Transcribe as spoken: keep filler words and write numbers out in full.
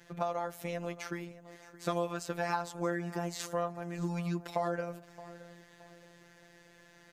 about our family tree. Some of us have asked, where are you guys from? I mean, who are you part of?